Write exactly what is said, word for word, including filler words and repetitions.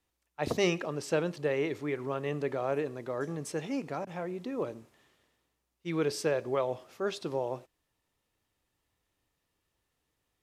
I think on the seventh day, if we had run into God in the garden and said, hey, God, how are you doing? He would have said, well, first of all,